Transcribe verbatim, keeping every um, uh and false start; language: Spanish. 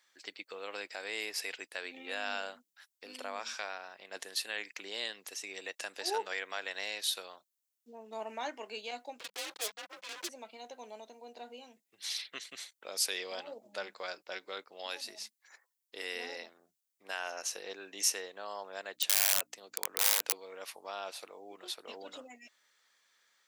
el típico dolor de cabeza, irritabilidad. Mm, Él mm. trabaja en atención al cliente, así que le está empezando uh, a ir mal en eso. No, normal, porque ya es complicado. Imagínate cuando no te encuentras bien. No, sí, bueno, claro. tal cual, tal cual como claro. decís. Eh, claro. Nada, él dice, no, me van a echar, tengo que volver, tengo que volver a fumar, solo uno, solo uno.